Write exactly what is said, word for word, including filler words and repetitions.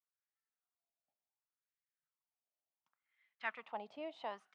Chapter twenty-two shows